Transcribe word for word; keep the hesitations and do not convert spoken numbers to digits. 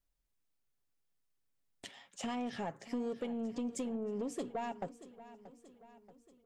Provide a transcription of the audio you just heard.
ใช่ค่ะคือเป็นจริงๆรู้สึกว่าปัจ